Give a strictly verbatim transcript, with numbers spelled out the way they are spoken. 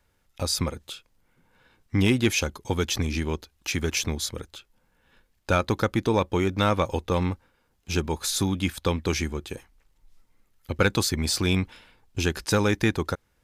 a smrť. Nejde však o večný život či večnú smrť. Táto kapitola pojednáva o tom, že Boh súdi v tomto živote. A preto si myslím, že k celej tejto kapitole